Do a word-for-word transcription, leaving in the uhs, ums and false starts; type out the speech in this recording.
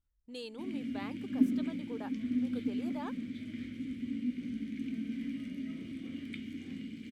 నేను మీ బ్యాంక్ కస్టమర్ని కూడా, మీకు తెలియదా?